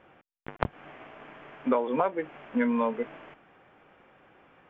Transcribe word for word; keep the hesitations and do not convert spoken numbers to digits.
Должна быть немного.